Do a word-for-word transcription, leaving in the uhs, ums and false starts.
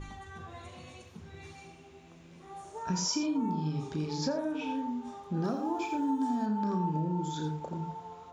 Осенние пейзажи, наложенные на музыку.